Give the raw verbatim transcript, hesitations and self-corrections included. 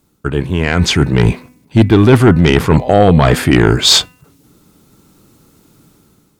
And he answered me. He delivered me from all my fears.